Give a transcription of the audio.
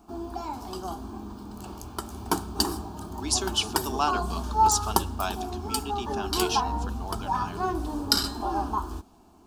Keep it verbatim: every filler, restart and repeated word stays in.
Research for the latter book was funded by the Community Foundation for Northern Ireland.